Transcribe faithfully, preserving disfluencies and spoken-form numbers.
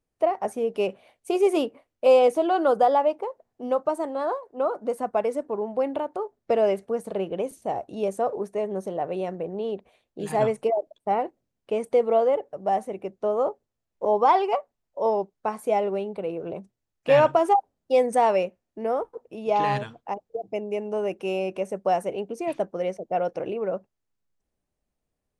Así de que, sí, sí, sí, eh, solo nos da la beca, no pasa nada, ¿no? Desaparece por un buen rato, pero después regresa y eso ustedes no se la veían venir. ¿Y sabes Claro. qué va a pasar? Que este brother va a hacer que todo o valga o pase algo increíble. ¿Qué va a Claro, pasar? ¿Quién sabe? ¿No? Y ya claro. ahí dependiendo de qué, qué se puede hacer. Inclusive hasta podría sacar otro libro.